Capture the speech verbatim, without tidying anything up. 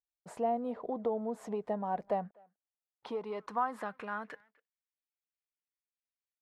zaposlenih v domu Svete Marte, kjer je tvoj zaklad